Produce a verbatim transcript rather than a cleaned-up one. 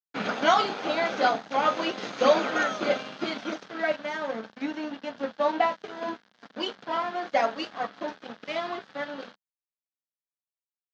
Now your parents are probably going through their kids' history right now and refusing to give their phone back to them. We promise that we are posting family-friendly